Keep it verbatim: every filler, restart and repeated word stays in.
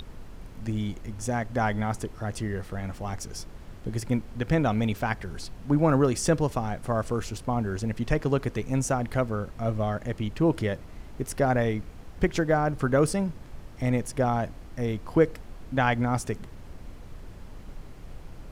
the exact diagnostic criteria for anaphylaxis, because it can depend on many factors. We want to really simplify it for our first responders. And if you take a look at the inside cover of our Epi Toolkit, it's got a picture guide for dosing, and it's got a quick diagnostic